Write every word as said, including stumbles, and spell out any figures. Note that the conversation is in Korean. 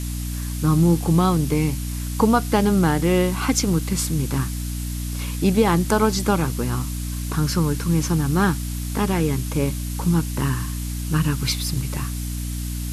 너무 고마운데 고맙다는 말을 하지 못했습니다. 입이 안 떨어지더라고요. 방송을 통해서나마 딸아이한테 고맙다 말하고 싶습니다.